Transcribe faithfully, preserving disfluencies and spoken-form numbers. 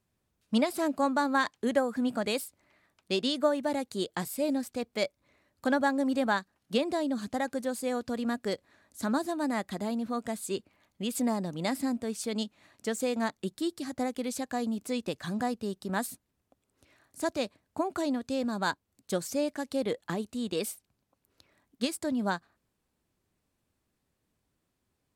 皆さんこんばんは、有働文子です。レディーゴー茨城明日へのステップ。この番組では現代の働く女性を取り巻くさまざまな課題にフォーカスし、リスナーの皆さんと一緒に女性が生き生き働ける社会について考えていきます。さて、今回のテーマは女性×アイティー です。ゲストには